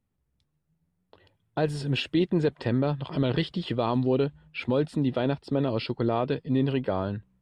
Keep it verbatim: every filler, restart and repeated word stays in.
Als es im späten September noch einmal richtig warm wurde, schmolzen die Weihnachtsmänner aus Schokolade in den Regalen.